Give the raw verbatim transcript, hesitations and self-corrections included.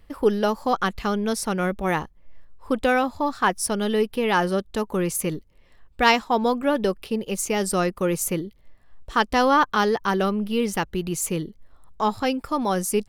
ষোল্ল শ আঠাৱন্ন চনৰ পৰা সোতৰ শ সাত চনলৈকে ৰাজত্ব কৰিছিল, প্ৰায় সমগ্ৰ দক্ষিণ এছিয়া জয় কৰিছিল, ফাটাৱা আল আলমগীৰ জাপি দিছিল, অসংখ্য মছজিদ